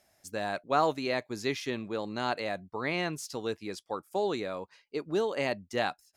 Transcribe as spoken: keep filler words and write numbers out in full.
that while the acquisition will not add brands to Lithia's portfolio, it will add depth